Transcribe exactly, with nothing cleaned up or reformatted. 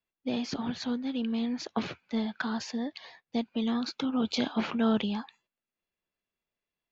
There is also the remains of the castle that belongs to Roger of Lauria.